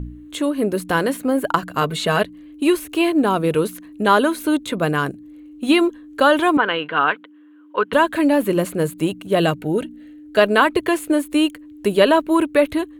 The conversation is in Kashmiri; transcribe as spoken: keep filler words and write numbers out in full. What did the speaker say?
چھُ ہندوستانَس منٛز اکھ آبشار یُس کینٛہہ ناوِ روٚس نالَو سۭتۍ چھُ بنان یِم کلرامانئی گھاٹ، اتراکھنڈا ضلعس نزدیٖک یلاپور، کرناٹکس نزدیٖک تہٕ یلاپور پٮ۪ٹھٕ